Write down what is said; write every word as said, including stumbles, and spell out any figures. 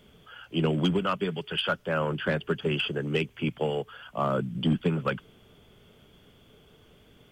You know, we would not be able to shut down transportation and make people uh, do things like